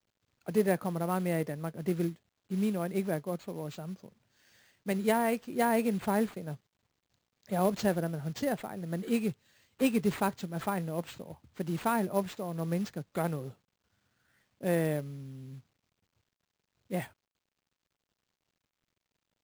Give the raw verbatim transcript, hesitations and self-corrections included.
Og det der kommer der meget mere i Danmark, og det vil i mine øjne ikke være godt for vores samfund. Men jeg er ikke, jeg er ikke en fejlfinder. Jeg er optaget af, hvordan man håndterer fejlene, men ikke, ikke det faktum, at fejlene opstår. Fordi fejl opstår, når mennesker gør noget. Øhm, ja.